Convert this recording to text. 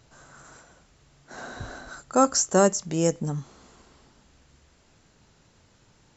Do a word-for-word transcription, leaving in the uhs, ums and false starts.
как стать бедным